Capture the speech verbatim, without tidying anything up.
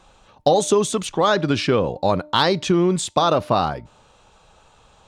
Also, subscribe to the show on iTunes, Spotify,